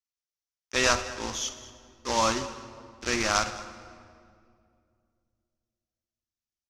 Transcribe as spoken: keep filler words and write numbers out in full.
Gaeadws, doi, dreiar.